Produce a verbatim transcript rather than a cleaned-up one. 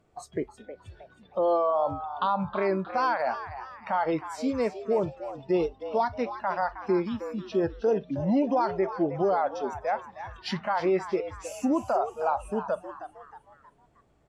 aspecte. Uh, amprentarea care ține cont de toate caracteristicile tălpii, nu doar de curbura acestea, și care este o sută la sută